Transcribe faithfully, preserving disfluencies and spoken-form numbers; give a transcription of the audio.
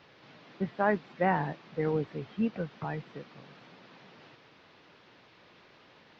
Besides that, there was a heap of bicycles.